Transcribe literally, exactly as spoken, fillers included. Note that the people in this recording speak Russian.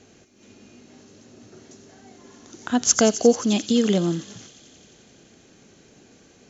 адская кухня ивлевым